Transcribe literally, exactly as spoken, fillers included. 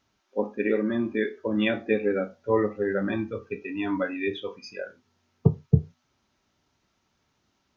Posteriormente, Oñate redactó los reglamentos que tenían validez oficial.